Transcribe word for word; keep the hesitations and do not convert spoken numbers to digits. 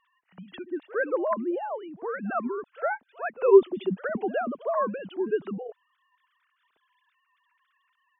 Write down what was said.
You took his friend along the alley where a number of tracks like those which had trampled down the flower beds were visible.